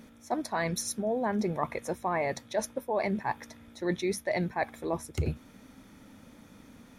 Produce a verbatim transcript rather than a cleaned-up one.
Sometimes small landing rockets are fired just before impact to reduce the impact velocity.